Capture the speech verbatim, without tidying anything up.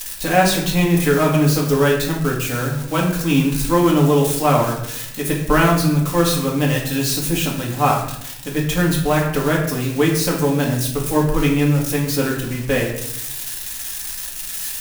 To ascertain if your oven is of the right temperature, when cleaned, throw in a little flour. If it browns in the course of a minute, it is sufficiently hot. If it turns black directly, wait several minutes before putting in the things that are to be baked.